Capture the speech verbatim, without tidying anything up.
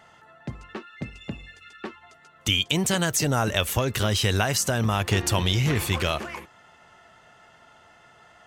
Die international erfolgreiche Lifestyle-Marke Tommy Hilfiger.